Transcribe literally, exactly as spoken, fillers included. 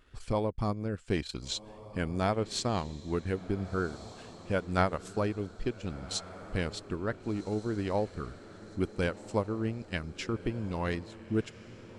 fell upon their faces, and not a sound would have been heard had not a flight of pigeons passed directly over the altar with that fluttering and chirping noise which